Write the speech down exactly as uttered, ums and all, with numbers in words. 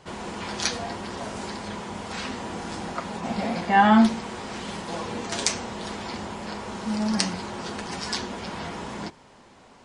Yan.